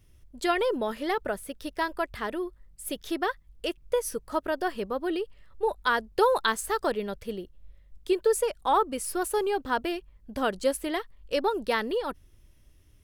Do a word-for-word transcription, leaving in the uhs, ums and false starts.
ଜଣେ ମହିଳା ପ୍ରଶିକ୍ଷିକାଙ୍କ ଠାରୁ ଶିଖିବା ଏତେ ସୁଖପ୍ରଦ ହେବ ବୋଲି ମୁଁ ଆଦୌ ଆଶା କରିନଥିଲି, କିନ୍ତୁ ସେ ଅବିଶ୍ୱସନୀୟ ଭାବେ ଧୈର୍ଯ୍ୟଶୀଳା ଏବଂ ଜ୍ଞାନୀ ଅଟନ୍ତି।